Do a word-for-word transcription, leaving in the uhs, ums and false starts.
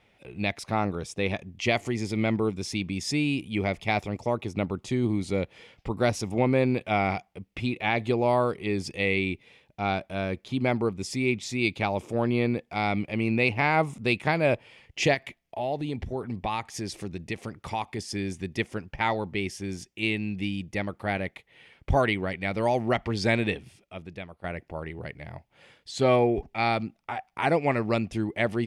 next Congress. They ha- Jeffries is a member of the C B C. You have Catherine Clark as number two, who's a progressive woman. Uh, Pete Aguilar is a, uh, a key member of the C H C, a Californian. Um, I mean, they have, they kind of check all the important boxes for the different caucuses, the different power bases in the Democratic Party right now. They're all representative of the Democratic Party right now. So um, I, I don't want to run through every